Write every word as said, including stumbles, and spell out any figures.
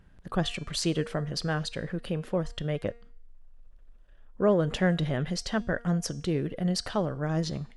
The question proceeded from his master, who came forth to make it. Roland turned to him, his temper unsubdued, and his colour rising.